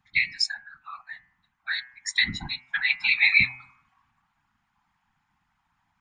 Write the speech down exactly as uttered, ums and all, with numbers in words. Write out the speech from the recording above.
Changes under law and by extension infinitely variable.